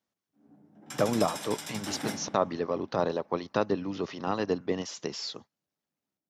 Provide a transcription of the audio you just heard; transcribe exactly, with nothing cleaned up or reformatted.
Da un lato, è indispensabile valutare la qualità dell'uso finale del bene stesso.